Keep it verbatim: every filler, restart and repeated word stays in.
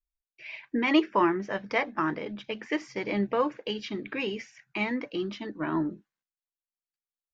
Many forms of debt bondage existed in both ancient Greece and ancient Rome.